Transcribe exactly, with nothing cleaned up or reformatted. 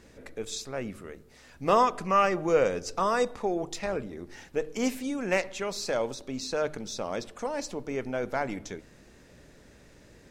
of slavery. Mark my words, I, Paul, tell you that if you let yourselves be circumcised, Christ will be of no value to you.